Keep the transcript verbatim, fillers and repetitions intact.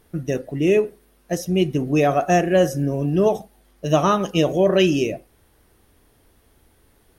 ameddakel-iw asmi d-wwiɣ arraz n unuɣ dɣa iɣurr-iyi.